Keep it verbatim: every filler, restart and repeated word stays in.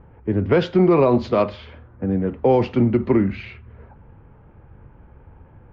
In het westen de Randstad en in het oosten de Pruis.